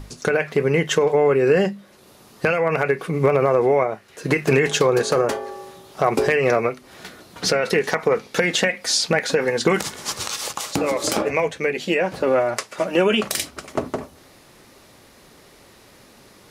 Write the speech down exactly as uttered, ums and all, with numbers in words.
Got active and neutral already there. The other one I had to run another wire to get the neutral on this other um, heating element. So I did a couple of pre-checks, make sure everything is good. So I'll set the multimeter here to uh, continuity.